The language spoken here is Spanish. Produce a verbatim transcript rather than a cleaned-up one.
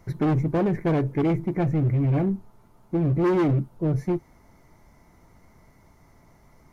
Sus principales características en general incluyen hocico